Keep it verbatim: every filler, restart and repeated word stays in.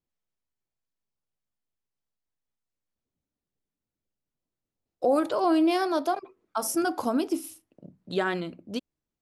Orada oynayan adam aslında komedi f- yani değil.